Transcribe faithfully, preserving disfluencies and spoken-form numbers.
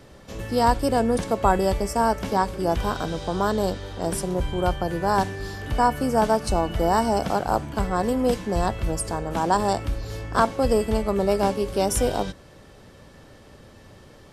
कि आखिर अनुज कपाड़िया के साथ क्या किया था अनुपमा ने। ऐसे में पूरा परिवार काफ़ी ज़्यादा चौंक गया है और अब कहानी में एक नया ट्विस्ट आने वाला है। आपको देखने को मिलेगा कि कैसे अब